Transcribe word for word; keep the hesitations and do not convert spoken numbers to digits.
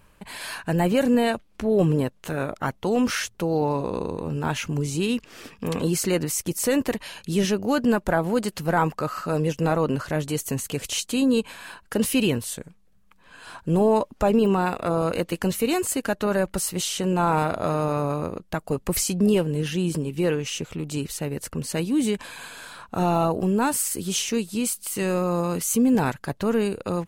наверное, помнят о том, что наш музей, исследовательский центр, ежегодно проводит в рамках международных рождественских чтений конференцию. Но помимо э, этой конференции, которая посвящена э, такой повседневной жизни верующих людей в Советском Союзе, э, у нас еще есть э, семинар, который э,